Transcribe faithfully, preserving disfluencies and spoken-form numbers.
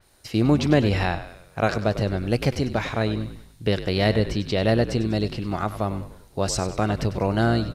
في مجملها رغبة مملكة البحرين بقيادة جلالة الملك المعظم وسلطنة بروناي